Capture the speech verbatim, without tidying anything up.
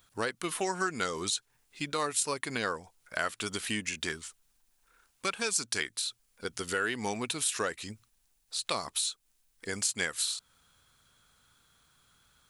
Right before her nose, he darts like an arrow after the fugitive, but hesitates at the very moment of striking, stops, and sniffs.